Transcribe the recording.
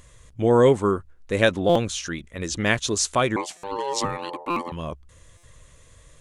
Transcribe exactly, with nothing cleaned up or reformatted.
Moreover, they had Longstreet and his matchless fighters ready to beat them up.